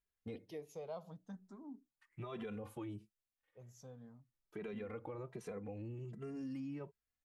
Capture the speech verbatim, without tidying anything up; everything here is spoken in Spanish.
Ni- ¿Quién será? ¿Fuiste tú? No, yo no fui, En serio. pero yo recuerdo que se armó un lío